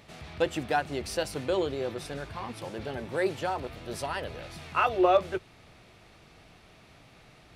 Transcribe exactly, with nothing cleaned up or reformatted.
but you've got the accessibility of a center console. They've done a great job with the design of this. I love the